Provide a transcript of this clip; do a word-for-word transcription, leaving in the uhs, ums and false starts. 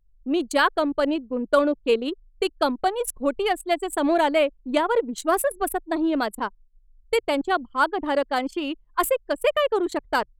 मी ज्या कंपनीत गुंतवणूक केली ती कंपनीच खोटी असल्याचे समोर आलेय यावर विश्वासच बसत नाहीये माझा. ते त्यांच्या भागधारकांशी असे कसे काय करू शकतात?